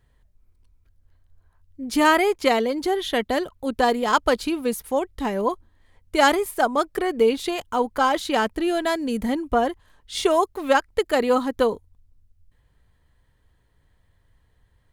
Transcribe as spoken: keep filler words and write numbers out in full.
જ્યારે Challenger shuttle ઉતર્યા પછી વિસ્ફોટ થયો ત્યારે સમગ્ર દેશે અવકાશયાત્રીઓના નિધન પર શોક વ્યક્ત કર્યો હતો.